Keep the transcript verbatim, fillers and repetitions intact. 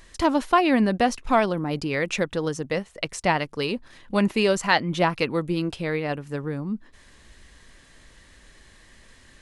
"Have a fire in the best parlor, my dear," chirped Elizabeth ecstatically, when Theo's hat and jacket were being carried out of the room.